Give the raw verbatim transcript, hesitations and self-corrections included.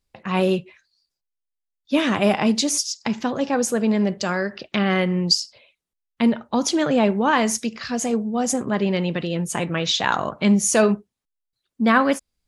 I, yeah, I, I just, I felt like I was living in the dark, and, and ultimately I was, because I wasn't letting anybody inside my shell. And so now it's